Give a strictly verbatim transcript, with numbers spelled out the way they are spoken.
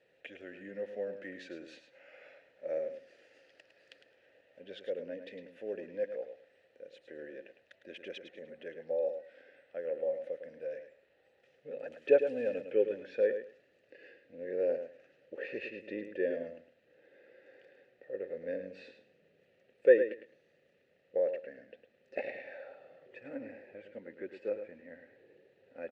Particular uniform pieces. Uh, I just got a nineteen forty nickel. That's period. This just became a dig 'em all. I got a long fucking day. Well, I'm definitely on a building site. Look at that. Way deep down. Part of a men's fake watch band. Damn. I'm telling you, there's going to be good stuff in here. I